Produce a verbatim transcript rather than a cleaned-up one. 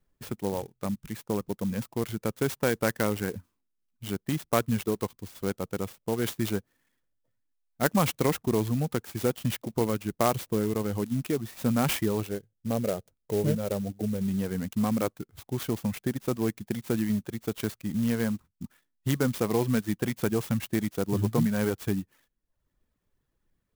vysvetľoval tam pri stole potom neskôr, že tá cesta je taká, že, že ty spadneš do tohto sveta. Teraz povieš si, že ak máš trošku rozumu, tak si začneš kupovať že pár sto eurové hodinky, aby si sa našiel, že mám rád Kovinára, gumený, neviem, aký mám rád, skúsil som štyridsaťdva, tridsaťdeväť, tridsaťšesť, neviem, hýbem sa v rozmedzi tridsaťosem štyridsať, lebo to mi najviac sedí.